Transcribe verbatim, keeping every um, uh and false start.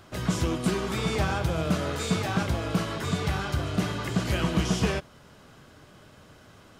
So to the others, can we share?